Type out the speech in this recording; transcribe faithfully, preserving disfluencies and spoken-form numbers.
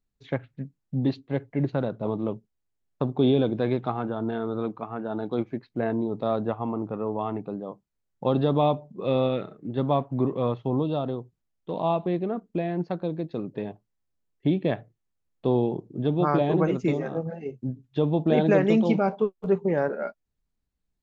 Distracted distracted सा रहता है, मतलब सबको ये लगता है कि कहाँ जाना है, मतलब कहाँ जाना है, कोई फिक्स प्लान नहीं होता, जहाँ मन कर रहे हो वहां निकल जाओ। और जब आप अ, जब आप सोलो जा रहे हो तो आप एक ना प्लान सा करके चलते हैं, ठीक है। तो जब वो हाँ तो प्लान वही करते हो चीज है ना ना, भाई। जब वो नहीं, प्लान करते हो प्लानिंग की तो बात तो देखो यार,